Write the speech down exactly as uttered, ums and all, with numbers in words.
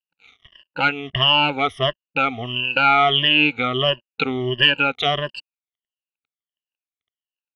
कंठावसक्त Mundali गलत्रुधिरचरत्